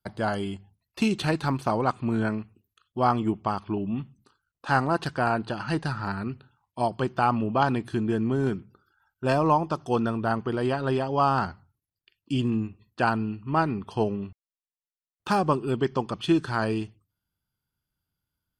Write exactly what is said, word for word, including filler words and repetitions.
ใจที่ใช้ทำเสาหลักเมืองวางอยู่ปากหลุมทางราชการจะให้ทหารออกไปตามหมู่บ้านในคืนเดือนมืดแล้วร้องตะโกนดังๆเป็นระยะระยะว่าอินจันมั่นคงถ้าบังเอิญไปตรงกับชื่อใคร